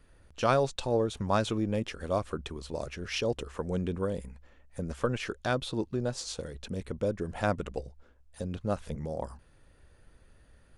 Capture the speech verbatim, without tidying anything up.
Giles Toller's miserly nature had offered to his lodger shelter from wind and rain, and the furniture absolutely necessary to make a bedroom habitable, and nothing more.